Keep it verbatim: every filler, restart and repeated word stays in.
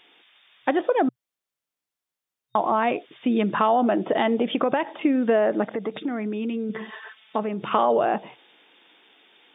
I just want to how I see empowerment, and if you go back to the like the dictionary meaning of empower,